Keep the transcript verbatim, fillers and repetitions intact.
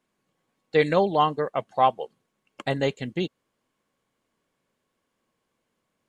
They're no longer a problem, and they can be.